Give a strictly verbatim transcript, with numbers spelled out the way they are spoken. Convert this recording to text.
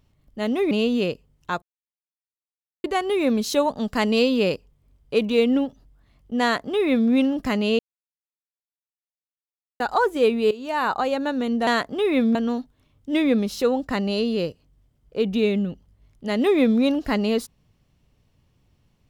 na ne nwene yɛ akron. Dida ne wiemhyew nkane yɛ aduonu, na ne wiemwin nkane yɛ. Sa Ɔdze awiei a ɔyɛ Memenda na ne wiemwin no ne wiemhyew nkane yɛ aduonu, na ne wiemwin nkane